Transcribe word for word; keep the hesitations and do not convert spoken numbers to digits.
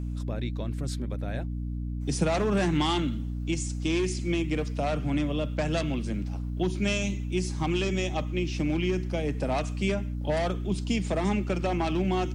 अखबारी कॉन्फ्रेंस में बताया, इसरारुर रहमान इस केस में गिरफ्तार होने वाला पहला मुलजिम था। उसने इस हमले में अपनी शमूलियत का एतराफ़ किया और उसकी फराहम करदा मालूमात